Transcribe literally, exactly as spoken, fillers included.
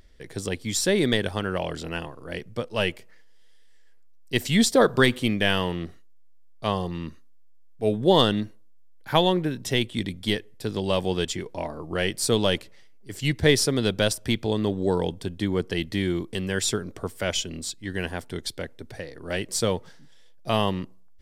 Because like you say you made one hundred dollars an hour, right? But like if you start breaking down, um, well, one, how long did it take you to get to the level that you are, right? So like if you pay some of the best people in the world to do what they do in their certain professions, you're going to have to expect to pay, right? So um,